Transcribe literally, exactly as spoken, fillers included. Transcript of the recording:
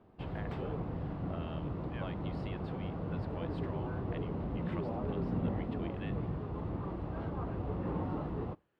actual. Um, yeah. Like you see a tweet that's quite strong, and you, you trust the person that retweeted it.